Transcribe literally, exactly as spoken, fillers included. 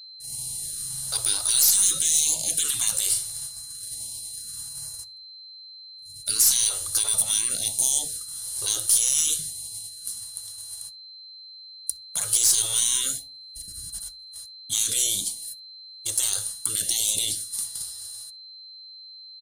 Apel alasan ini dipenikmati. Alasan karena kemarin aku lagi pergi sama Yeri, gitu ya, pendeta Yeri.